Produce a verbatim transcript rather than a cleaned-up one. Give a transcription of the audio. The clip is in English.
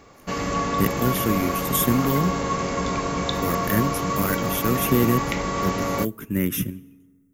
They also use the symbol for and are associated with the folk nation.